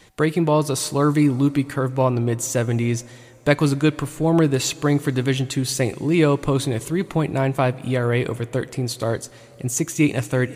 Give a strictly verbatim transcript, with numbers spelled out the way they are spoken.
Breaking Ball is a slurvy, loopy curveball in the mid seventies. Beck was a good performer this spring for Division two Saint Leo, posting a three point nine five E R A over thirteen starts and sixty-eight and a third